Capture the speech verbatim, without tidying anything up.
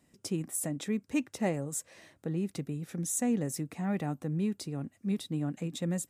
fifteenth century pigtails, believed to be from sailors who carried out the mutiny on, mutiny on H M S